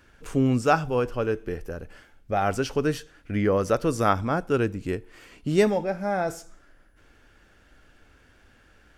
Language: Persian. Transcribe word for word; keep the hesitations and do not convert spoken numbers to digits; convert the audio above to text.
پونزده واحد حالت بهتره. ورزش خودش ریاضت و زحمت داره دیگه. یه موقع هست